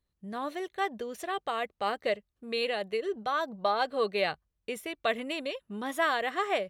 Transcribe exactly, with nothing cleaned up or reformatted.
Novel का दूसरा part पाकर मेरा दिल बाग बाग हो गया। इसे पढ़ने में मज़ा आ रहा है।